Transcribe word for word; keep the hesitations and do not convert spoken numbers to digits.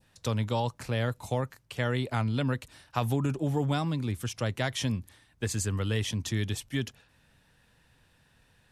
Donegal, Clare, Cork, Kerry and Limerick have voted overwhelmingly for strike action. This is in relation to a dispute